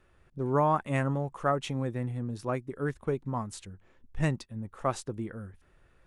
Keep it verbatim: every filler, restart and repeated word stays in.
The raw animal crouching within him is like the earthquake monster, pent in the crust of the earth.